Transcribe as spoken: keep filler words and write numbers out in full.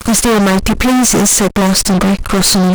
As the Almighty pleases, said Glastonbury, crossing